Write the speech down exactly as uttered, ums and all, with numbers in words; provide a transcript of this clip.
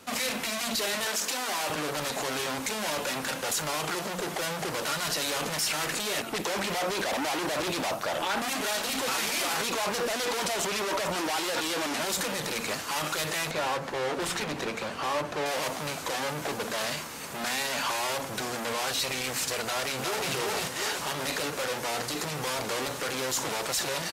फिर TV channels क्यों आप लोगों ने खोले हो, क्यों आप एंकर पर्सन, आप लोगों को कौन को बताना चाहिए, आपने स्टार्ट किया है? कौन की बात नहीं कर रहा, मैं आलिम बरादरी की बात कर रहा हूँ। आलिम बरादरी को बरादरी को आपने पहले कौन सा उसूली वक़्फ़ मनवा लिया कि ये मन है, उसके भी तरीके हैं। आप कहते हैं कि आप उसके भी तरीके हैं, आप अपनी कौम को बताएं। मैं आप नवाज शरीफ जरदारी जो भी जो है हम निकल पड़े बाहर, जितनी बार दौलत पड़ी है उसको वापस ले आए।